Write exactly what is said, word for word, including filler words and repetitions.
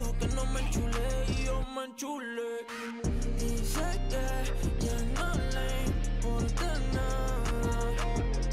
que no me enchulé y yo me enchulé. Y sé que ya no le importa nada.